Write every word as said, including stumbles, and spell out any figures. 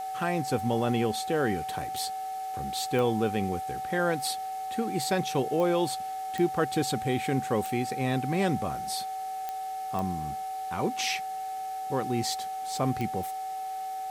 kinds of millennial stereotypes, from still living with their parents, to essential oils, to participation trophies and man buns. Um, ouch? Or at least some people